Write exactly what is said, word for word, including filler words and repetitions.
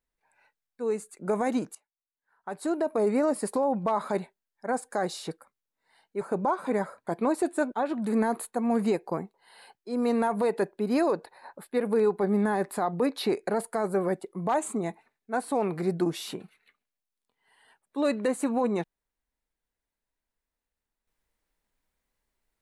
то есть говорить. Отсюда появилось и слово «бахарь» – рассказчик. И в бахарях относятся аж к двенадцатому веку. Именно в этот период впервые упоминается обычай рассказывать басни на сон грядущий. Вплоть до сегодня